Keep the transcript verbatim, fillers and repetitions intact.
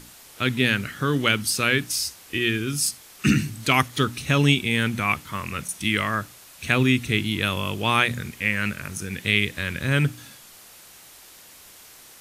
Again, her website is D R Kelly Ann dot com. That's D R Kelly, K E L L Y, and Ann as in A N N.